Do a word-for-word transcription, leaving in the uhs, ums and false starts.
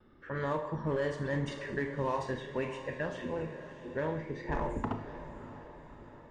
From alcoholism and tuberculosis, which eventually ruined his health.